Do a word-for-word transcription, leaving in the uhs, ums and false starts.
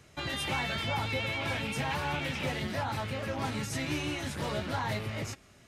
It's five o'clock, everyone in town is getting dark. Everyone you see is full of life. It's